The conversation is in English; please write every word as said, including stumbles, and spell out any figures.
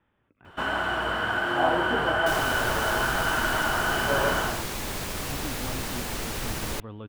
Overlook